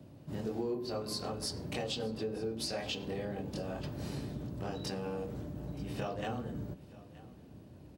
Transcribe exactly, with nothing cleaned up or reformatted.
And the whoops, I was I was catching him through the hoop section there, and uh, but uh, he fell down and.